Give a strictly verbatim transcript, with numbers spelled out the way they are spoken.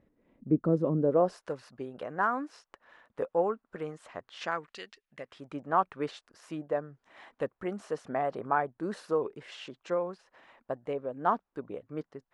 because on the rosters being announced, the old prince had shouted that he did not wish to see them, that Princess Mary might do so if she chose, but they were not to be admitted